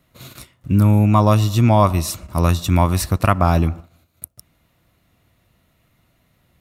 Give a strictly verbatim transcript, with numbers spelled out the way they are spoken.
numa loja de imóveis, a loja de imóveis que eu trabalho.